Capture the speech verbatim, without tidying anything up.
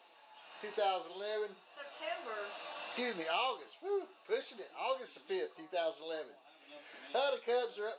two thousand eleven. September. Excuse me, August. Woo, pushing it. August the fifth, two thousand eleven. Uh, the Cubs are up